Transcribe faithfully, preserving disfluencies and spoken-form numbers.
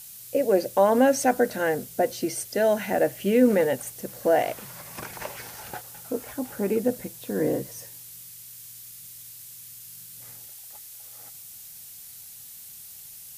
It was almost supper time, but she still had a few minutes to play. Look how pretty the picture is.